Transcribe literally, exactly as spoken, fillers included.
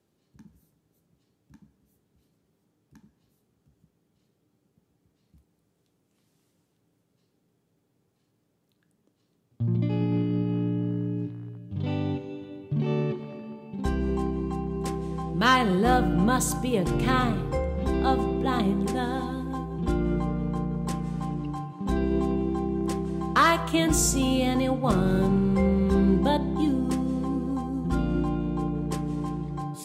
My love must be a kind of blind love. I can't see anyone but you.